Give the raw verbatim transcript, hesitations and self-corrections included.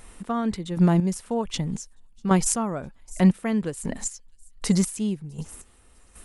advantage of my misfortunes, my sorrow, and friendlessness, to deceive me.